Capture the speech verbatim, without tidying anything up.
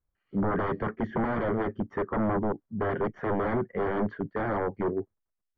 Gure etorkizuna eraikitzeko modu berritzailean erantzutea dagokigu.